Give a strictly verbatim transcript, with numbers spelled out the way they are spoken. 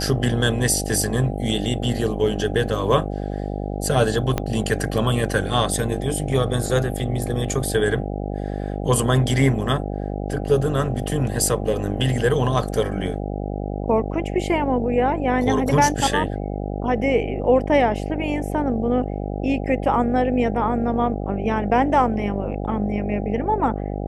şu bilmem ne sitesinin üyeliği bir yıl boyunca bedava. Sadece bu linke tıklaman yeterli. Aa, sen de diyorsun ki ya ben zaten film izlemeyi çok severim. O zaman gireyim buna. Tıkladığın an bütün hesaplarının bilgileri ona aktarılıyor. Korkunç bir şey ama bu ya. Yani hadi Korkunç ben bir tamam, şey. hadi orta yaşlı bir insanım. Bunu iyi kötü anlarım ya da anlamam. Yani ben de anlayam anlayamayabilirim ama